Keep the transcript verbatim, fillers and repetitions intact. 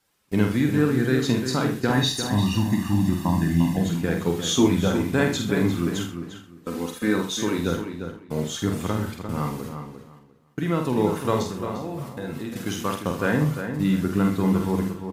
In een vierdelige reeks in Zeitgeist onderzoek ik hoe de pandemie onze kijk op solidariteit beïnvloedt. Er wordt veel solidariteit ons gevraagd namelijk. Primatoloog Frans de Waal en ethicus Bart Patijn, die beklemtoonde vorige